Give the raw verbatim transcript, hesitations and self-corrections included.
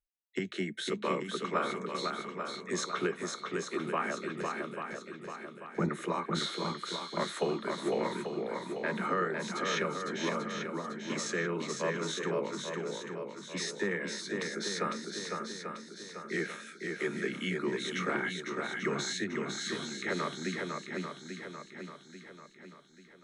He keeps he above keeps the clouds, clouds, his cliff, his cliff, inviolate, when the flocks, when the flocks are folded, warm, warm, and herds to shelter run. He sails above the storm. He stares into the sun. If, if in the eagle's track, your sinews cannot leap, cannot, cannot, cannot, cannot, cannot, cannot, cannot.